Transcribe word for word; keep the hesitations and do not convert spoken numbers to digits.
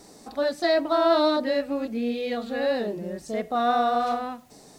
Entre ses bras de vous dire je ne sais pas.